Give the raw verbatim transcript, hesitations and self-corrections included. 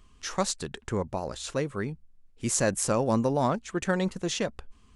trusted to abolish slavery. He said so on the launch, returning to the ship.